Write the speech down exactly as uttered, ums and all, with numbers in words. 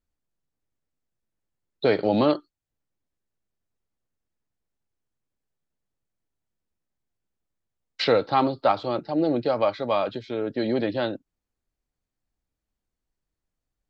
对，我们是他们打算，他们那种叫法是吧？就是就有点像